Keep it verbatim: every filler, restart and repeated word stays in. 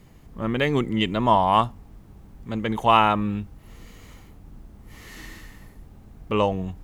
มันไม่ได้หงุดหงิดนะหมอมันเป็นความปลง